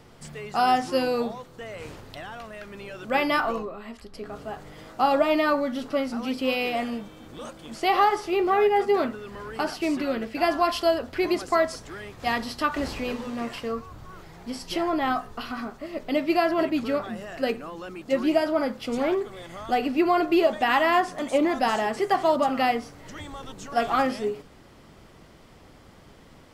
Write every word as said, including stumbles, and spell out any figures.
Uh, so right now, oh, I have to take off that. Uh, right now we're just playing some G T A and say hi to Stream. How are you guys doing? How's Stream doing? If you guys watched the previous parts, yeah, just talking to Stream, you know, chill, just chilling out. And if you guys want to be join, like, if you guys want to join, like, if you want to be a badass, an inner badass, hit that follow button, guys. Like, honestly.